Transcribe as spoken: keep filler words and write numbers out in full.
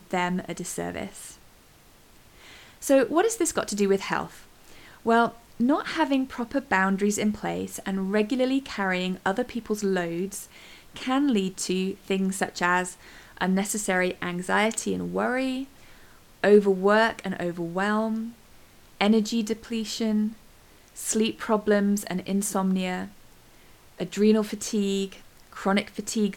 them a disservice. So what has this got to do with health? Well, not having proper boundaries in place and regularly carrying other people's loads can lead to things such as unnecessary anxiety and worry, overwork and overwhelm, energy depletion, sleep problems and insomnia, adrenal fatigue, chronic fatigue